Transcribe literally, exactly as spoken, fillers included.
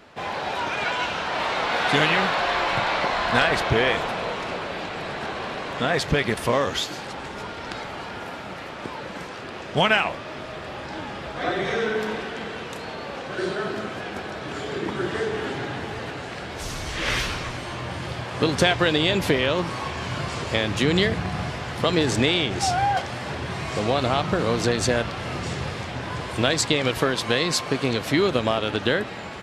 Junior. Nice pick. Nice pick at first. One out. Little tapper in the infield. And Junior from his knees. The one hopper. Jose's had a nice game at first base, picking a few of them out of the dirt.